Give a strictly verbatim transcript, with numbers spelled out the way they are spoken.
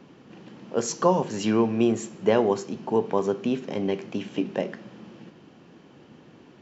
A score of zero means there was equal positive and negative feedback